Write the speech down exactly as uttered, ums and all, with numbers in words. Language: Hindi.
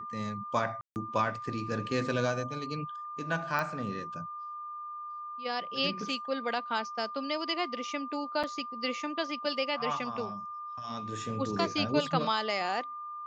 देते हैं, पार्ट टू पार्ट थ्री करके ऐसे लगा देते हैं, लेकिन इतना खास नहीं रहता। यार लेकिन एक कुछ। सीक्वल बड़ा खास था, तुमने वो देखा है दृश्यम टू का सीक- दृश्यम का सीक्वल देखा है, हाँ दृश्यम टू? हाँ हाँ, दृश्यम टू उसका देखा है सीक्वल उसमें। कमाल है यार।